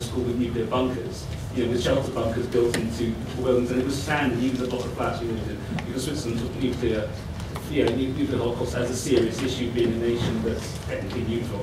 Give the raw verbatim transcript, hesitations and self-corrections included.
school with nuclear bunkers, you know, with shelter bunkers built into buildings, and it was standard, even the block of flats, you know, because Switzerland took nuclear, you know, nuclear holocaust as a serious issue, being a nation that's technically neutral.